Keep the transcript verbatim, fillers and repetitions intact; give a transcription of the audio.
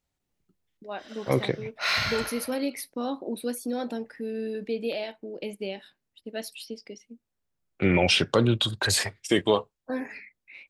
Ouais, donc c'est un Ok. peu. Donc c'est soit l'export ou soit sinon en tant que B D R ou S D R. Je sais pas si tu sais ce que c'est. Non, je sais pas du tout ce que c'est. C'est quoi?